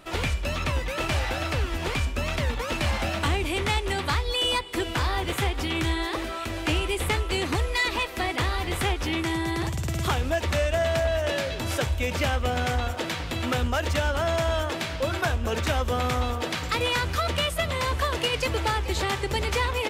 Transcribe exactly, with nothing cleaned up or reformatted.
जावा मैं मर जावा और मैं मर जावा। अरे आँखों के संग आँखों के जब बात शात बन जावे।